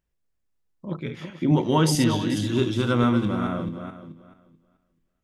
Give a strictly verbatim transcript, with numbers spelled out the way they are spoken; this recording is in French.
Ok. Et moi, moi aussi, j'ai j'ai- j'ai le même, euh,